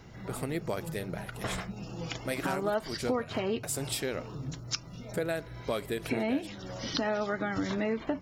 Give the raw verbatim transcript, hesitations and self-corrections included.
به خونه باگدن برگشتم. مگه قرار بود کجا برم؟ اصلا چرا؟ فعلا باگدن توی دشت. So we're going to remove the